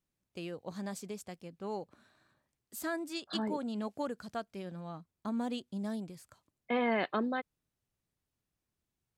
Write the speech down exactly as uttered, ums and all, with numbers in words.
っていうお話でしたけど、さんじ以はい。降に残る方っていうのはあまりいないんですか？ええ、あんまり